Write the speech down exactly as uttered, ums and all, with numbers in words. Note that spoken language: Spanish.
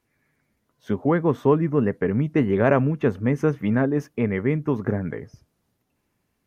Su juego sólido le permite llegar a muchas mesas finales en eventos grandes.